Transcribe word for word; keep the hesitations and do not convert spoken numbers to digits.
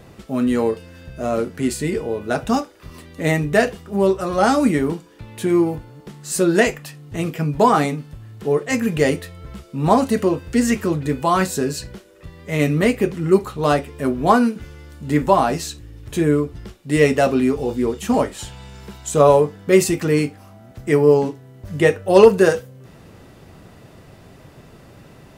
on your uh, P C or laptop, and that will allow you to select and combine or aggregate multiple physical devices and make it look like a one device to D A W of your choice. So basically it will get all of the